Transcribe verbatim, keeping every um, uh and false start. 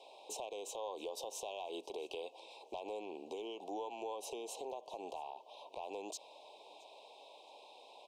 살에서 여섯 살 아이들에게 나는 늘 무엇 무엇을 생각한다 라는